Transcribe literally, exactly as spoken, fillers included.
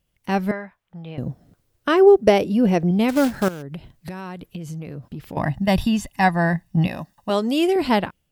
ever knew. I will bet you have never heard God is new before, that he's ever new. Well, neither had